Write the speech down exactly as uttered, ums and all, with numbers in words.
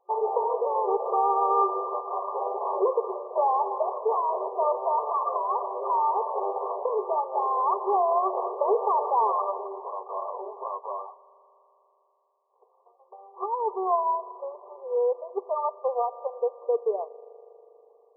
Hi everyone, this is you. Thank you so much for watching this video.